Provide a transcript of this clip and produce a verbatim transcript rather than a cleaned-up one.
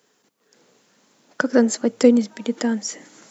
как танцевать теннис были танцы